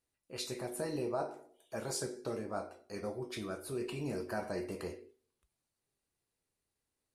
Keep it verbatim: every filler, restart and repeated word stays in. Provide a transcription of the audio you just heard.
Estekatzaile bat errezeptore bat edo gutxi batzuekin elkar daiteke.